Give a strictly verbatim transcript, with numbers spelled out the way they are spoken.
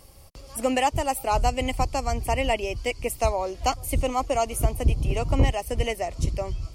Sgomberata la strada, venne fatto avanzare l'ariete, che stavolta si fermò però a distanza di tiro come il resto dell'esercito.